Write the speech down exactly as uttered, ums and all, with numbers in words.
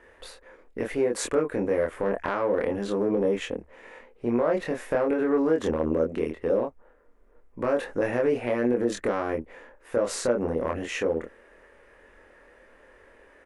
If he had spoken there for an hour in his illumination, he might have founded a religion on Ludgate Hill. But the heavy hand of his guide fell suddenly on his shoulder.